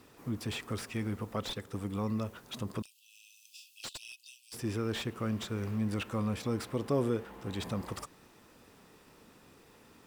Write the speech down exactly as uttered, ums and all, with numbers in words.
ulicę Sikorskiego i popatrzeć, jak to wygląda. Zresztą pod... też się kończy międzyszkolny ośrodek sportowy, to gdzieś tam pod